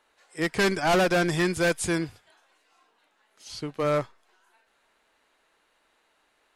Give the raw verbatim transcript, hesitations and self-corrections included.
Ihr könnt alle dann hinsetzen. Super.